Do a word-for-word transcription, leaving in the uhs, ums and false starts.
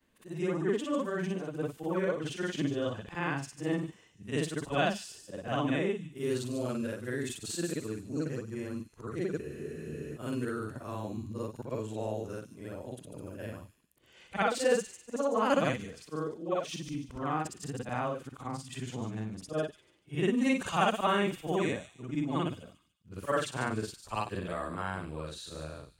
the original version of the FOIA restriction bill had passed, then this request that Bell made is one that very specifically would have been prohibited under um, the proposed law that, you know, ultimately went down. Couch says there's a lot of ideas for what should be brought to the ballot for constitutional amendments, but he didn't think codifying FOIA would be one of them. The first time this popped into our mind was uh,